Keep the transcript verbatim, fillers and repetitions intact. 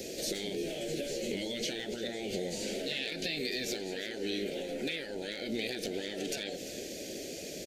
So, what y'all ever going for? Yeah, I think it's a rivalry. Not a rivalry. I mean, it has a rivalry type